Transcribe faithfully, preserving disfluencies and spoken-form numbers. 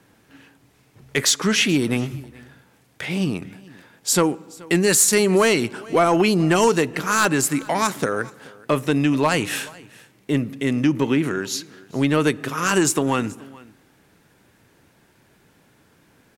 excruciating pain. So in this same way, while we know that God is the author of the new life in, in new believers, and we know that God is the one